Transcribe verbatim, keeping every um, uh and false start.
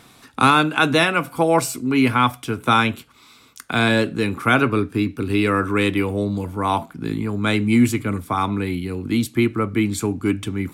And, and then, of course, we have to thank uh, the incredible people here at Radio Home of Rock. The, you know, my music and family. You know, these people have been so good to me